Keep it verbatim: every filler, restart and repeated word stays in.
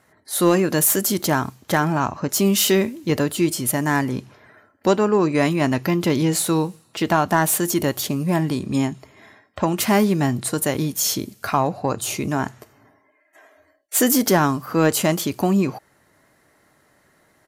所有的司祭长、长老和经师也都聚集在那里。伯多禄远远地跟着耶稣，直到大司祭的庭院里面，同差役们坐在一起烤火取暖。司祭长和全体公议